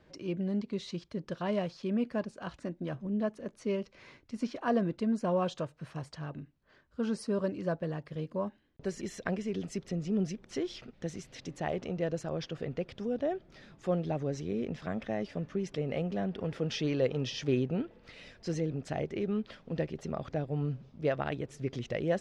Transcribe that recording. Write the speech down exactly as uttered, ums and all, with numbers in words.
Ebenen die Geschichte dreier Chemiker des achtzehnten Jahrhunderts erzählt, die sich alle mit dem Sauerstoff befasst haben. Regisseurin Isabella Gregor. Das ist angesiedelt siebzehnhundertsiebenundsiebzig. Das ist die Zeit, in der der Sauerstoff entdeckt wurde. Von Lavoisier in Frankreich, von Priestley in England und von Scheele in Schweden. Zur selben Zeit eben. Und da geht es eben auch darum, wer war jetzt wirklich der Erste.